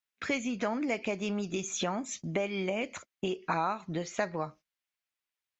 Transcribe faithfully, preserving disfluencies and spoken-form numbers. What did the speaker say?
Président de l'Académie des sciences, belles-lettres et arts de Savoie.